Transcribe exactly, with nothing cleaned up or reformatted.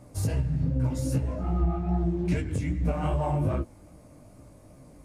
C'est quand c'est que tu pars en vacances.